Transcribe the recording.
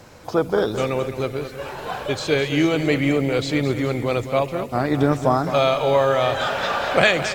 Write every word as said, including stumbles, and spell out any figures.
clip is? Don't know what the clip is? It's uh, you and maybe you and a scene with you and Gwyneth Paltrow? All right, you're doing fine. Uh, or, uh, thanks.